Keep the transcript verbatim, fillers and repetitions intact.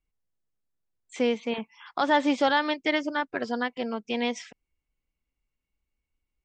Sí, sí. O sea, si solamente eres una persona que no tienes